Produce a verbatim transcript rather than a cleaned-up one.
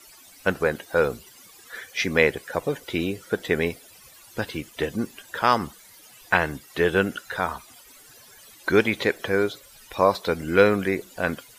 and went home. She made a cup of tea for Timmy, but he didn't come, and didn't come. Goody Tiptoes passed a lonely and